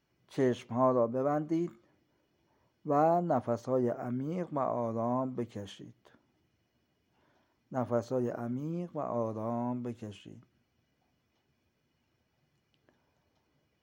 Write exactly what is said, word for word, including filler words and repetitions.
چشمها را ببندید و نفسهای عمیق و آرام بکشید. نفسهای عمیق و آرام بکشید.